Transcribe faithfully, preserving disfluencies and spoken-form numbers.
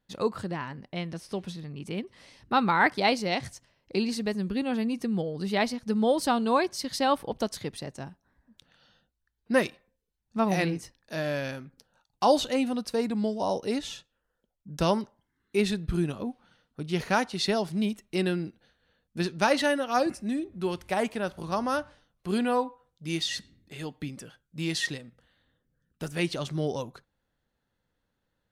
is ook gedaan. En dat stoppen ze er niet in. Maar Mark, jij zegt, Elisabeth en Bruno zijn niet de mol. Dus jij zegt, de mol zou nooit zichzelf op dat schip zetten. Nee. Waarom en, niet? Uh, als een van de twee de mol al is, dan is het Bruno. Want je gaat jezelf niet in een... Wij zijn eruit nu, door het kijken naar het programma. Bruno, die is heel pinter. Die is slim. Dat weet je als mol ook.